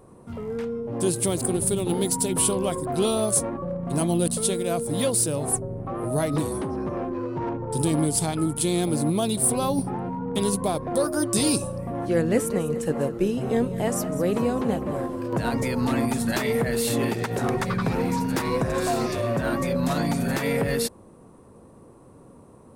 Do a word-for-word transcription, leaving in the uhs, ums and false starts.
This joint's gonna fit on the mixtape show like a glove, and I'm gonna let you check it out for yourself right now. The name of this hot new jam is Money Flow, and it's by Burger D. You're listening to the B M S Radio Network. I get money, cause they ain't had shit. I get money, cause they ain't had shit. I get money, cause they ain't had shit.